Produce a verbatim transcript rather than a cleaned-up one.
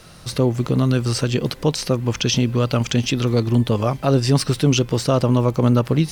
Został wykonany w zasadzie od podstaw, bo wcześniej była tam w części droga gruntowa, ale w związku z tym, że powstała tam nowa komenda policji,